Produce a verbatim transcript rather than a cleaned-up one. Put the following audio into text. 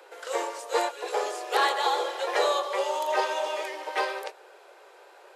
Goes the blues right out of the